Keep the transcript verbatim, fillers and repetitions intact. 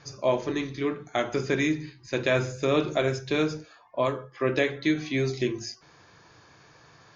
often include accessories such as surge arresters or projective fuse links.